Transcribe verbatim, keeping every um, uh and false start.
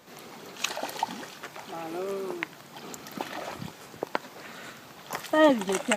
Halo. Saya jadi